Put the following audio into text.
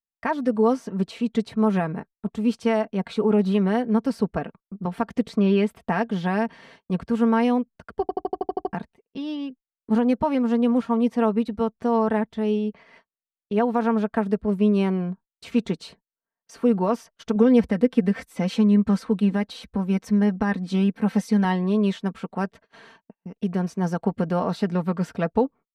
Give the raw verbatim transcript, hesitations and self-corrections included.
Każdy głos wyćwiczyć możemy. Oczywiście jak się urodzimy, no to super, bo faktycznie jest tak, że niektórzy mają tak i może nie powiem, że nie muszą nic robić, bo to raczej ja uważam, że każdy powinien ćwiczyć swój głos, szczególnie wtedy, kiedy chce się nim posługiwać, powiedzmy, bardziej profesjonalnie niż na przykład idąc na zakupy do osiedlowego sklepu.